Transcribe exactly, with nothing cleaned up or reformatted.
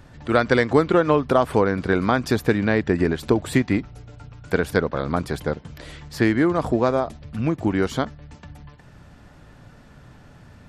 Durante el encuentro en Old Trafford entre el Manchester United y el Stoke City, tres cero para el Manchester, se vivió una jugada muy curiosa